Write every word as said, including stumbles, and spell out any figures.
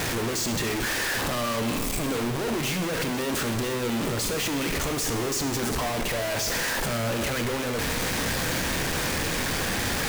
to listen to. Um, you know, what would you recommend for them, especially when it comes to listening to the podcast uh, and kind of going down the